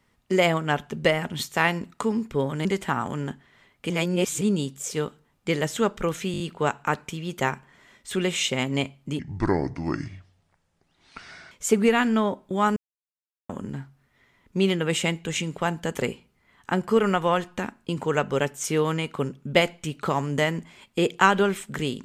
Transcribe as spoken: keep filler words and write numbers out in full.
Leonard Bernstein compone The Town, che segna l'inizio della sua proficua attività sulle scene di Broadway. Seguiranno One Town, millenovecentocinquantatré, ancora una volta in collaborazione con Betty Comden e Adolph Green.